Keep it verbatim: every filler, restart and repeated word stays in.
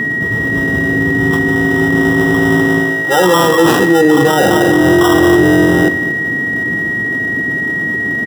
Hold on, let's see what we got.